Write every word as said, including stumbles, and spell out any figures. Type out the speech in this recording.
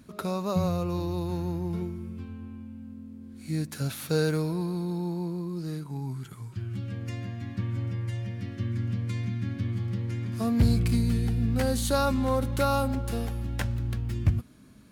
a cavallo y tafero de guro. Amici, me sa mortanta